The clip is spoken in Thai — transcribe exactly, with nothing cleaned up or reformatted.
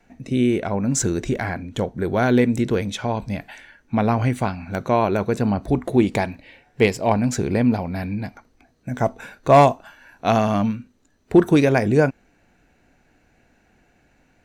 ที่เอาหนังสือที่อ่านจบหรือว่าเล่มที่ตัวเองชอบเนี่ยมาเล่าให้ฟังแล้วก็เราก็จะมาพูดคุยกันเบสออนหนังสือเล่มเหล่านั้นนะครับก็พูดคุยกันหลายเรื่อง